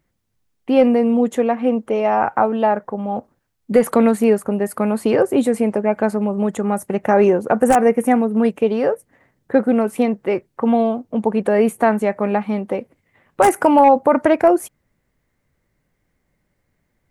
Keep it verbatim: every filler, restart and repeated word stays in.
tienden mucho la gente a hablar como desconocidos con desconocidos y yo siento que acá somos mucho más precavidos. A pesar de que seamos muy queridos, creo que uno siente como un poquito de distancia con la gente, pues como por precaución.